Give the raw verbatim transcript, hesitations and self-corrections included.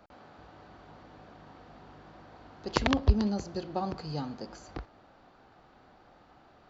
почему именно сбербанк яндекс